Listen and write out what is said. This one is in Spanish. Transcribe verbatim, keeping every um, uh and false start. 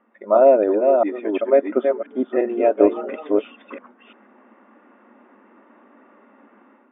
estimada de uno a dieciocho metros y tenía dos pisos.